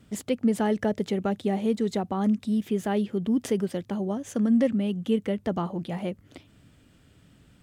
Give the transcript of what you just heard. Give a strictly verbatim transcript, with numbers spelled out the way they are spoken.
Ballistic missile का तजर्बा किया है जो जापान की फ़िज़ाई हदूद से गुजरता हुआ समंदर में गिरकर तबाह हो गया है।